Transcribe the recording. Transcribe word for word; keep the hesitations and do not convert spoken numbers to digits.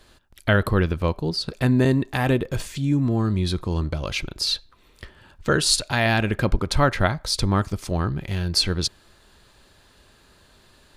I recorded the vocals and then added a few more musical embellishments. First, I added a couple guitar tracks to mark the form and serve as